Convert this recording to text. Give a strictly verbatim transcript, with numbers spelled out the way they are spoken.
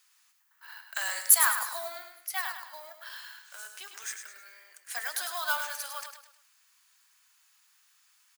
呃，架空，架空，呃，并不是，嗯，反正最后倒是最后。